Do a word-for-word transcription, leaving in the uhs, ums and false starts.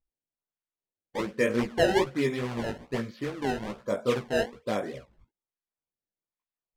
El territorio tiene una extensión de unas catorce hectáreas.